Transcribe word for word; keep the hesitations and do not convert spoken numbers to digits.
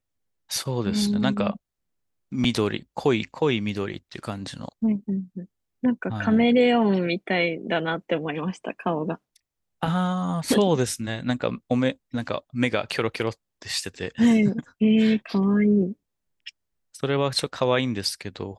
そううですね。なんん。か、緑、濃い、濃い緑っていう感じの。うんうんうん。なんかカはい。メレオンみたいだなって思いました、顔が。ああ、そうですね。なんか、お目、なんか、目がキョロキョロってしてて、はい。えー、かわいい。それはちょっと可愛いんですけど、